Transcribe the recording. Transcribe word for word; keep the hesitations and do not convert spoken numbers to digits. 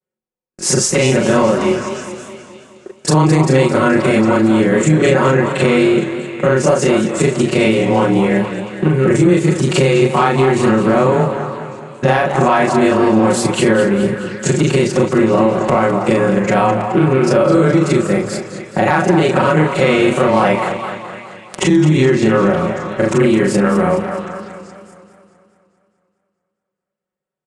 sustainability. It's one thing to make one hundred K in one year. If you made one hundred K, or let's say fifty K in one year, mm-hmm. but if you made fifty K five years in a row, that provides me a little more security. fifty K is still pretty low, I'll probably get another job. Mm-hmm. So it would be two things. I'd have to make one hundred K for like two years in a row, or three years in a row.